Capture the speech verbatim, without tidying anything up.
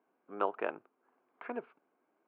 milking. Kind of